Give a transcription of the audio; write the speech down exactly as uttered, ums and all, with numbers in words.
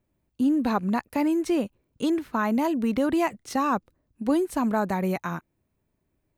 ᱤᱧ ᱵᱷᱟᱵᱽᱱᱟᱜ ᱠᱟᱹᱱᱟᱹᱧ ᱡᱮ ᱤᱧ ᱯᱷᱟᱭᱱᱟᱞ ᱵᱤᱰᱟᱹᱣ ᱨᱮᱭᱟᱜ ᱪᱟᱯ ᱵᱟᱹᱧ ᱥᱟᱢᱲᱟᱣ ᱫᱟᱲᱮᱭᱟᱜᱼᱟ ᱾